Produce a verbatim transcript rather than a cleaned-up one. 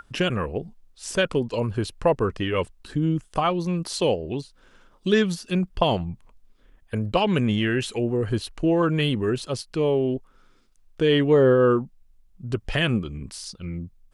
general, settled on his property of two thousand souls, lives in pomp, and domineers over his poor neighbors as though they were dependents and